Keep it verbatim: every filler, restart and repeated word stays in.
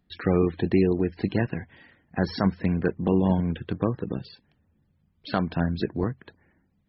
strove to deal with together as something that belonged to both of us. Sometimes it worked,